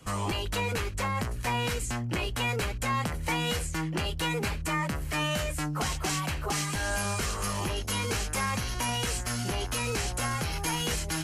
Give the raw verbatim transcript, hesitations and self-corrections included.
Making a duck face, making a duck face, making a duck face, quack, quack, quack. Making a duck face, making a duck face,